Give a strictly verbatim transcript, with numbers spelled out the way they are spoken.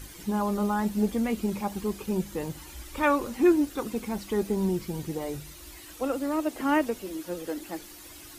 now on the line from the Jamaican capital, Kingston. Carol, who has Doctor Castro been meeting today? Well, it was a rather tired-looking President Castro.